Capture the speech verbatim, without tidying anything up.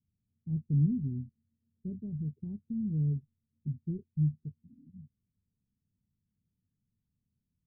At the movies, said that her casting was "a bit mystifying".